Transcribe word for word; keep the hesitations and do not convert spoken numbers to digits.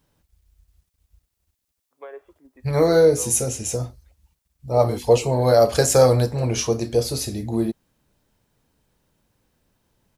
Maléfique, il était trop bien Ouais, c'est dedans. ça, c'est ça. Ah, mais franchement, ouais. Après ça, honnêtement, le choix des persos, c'est les goûts et les